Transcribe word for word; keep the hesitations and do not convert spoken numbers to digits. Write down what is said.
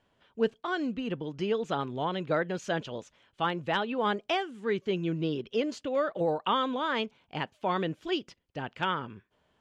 With unbeatable deals on lawn and garden essentials, find value on everything you need in-store or online at farm and fleet dot com.